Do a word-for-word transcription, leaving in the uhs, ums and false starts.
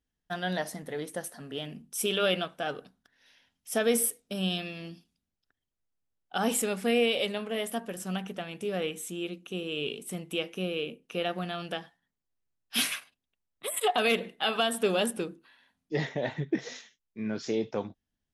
Estando en las entrevistas también, sí lo he notado. ¿Sabes? Em, ay, se me fue el nombre de esta persona que también te iba a decir que sentía que, que era buena onda. A ver, ah, vas tú, vas tú. No sé, Tom.